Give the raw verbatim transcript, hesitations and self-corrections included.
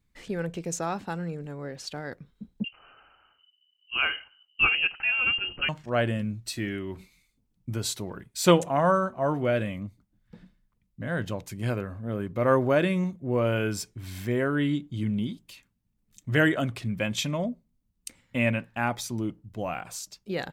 You want to kick us off? I don't even know where to start. Right into the story. So our our wedding, marriage altogether, really, but our wedding was very unique, very unconventional, and an absolute blast. Yeah.